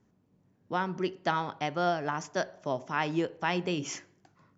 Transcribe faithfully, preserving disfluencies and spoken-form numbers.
one breakdown ever lasted for five year five days